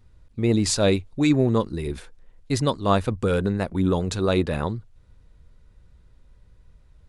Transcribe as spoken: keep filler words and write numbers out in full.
Merely say, "We will not live." Is not life a burden that we long to lay down?